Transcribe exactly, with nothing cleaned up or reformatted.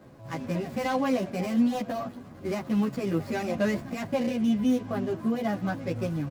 A tener ser abuela y tener nietos le hace mucha ilusión y entonces te hace revivir cuando tú eras más pequeño.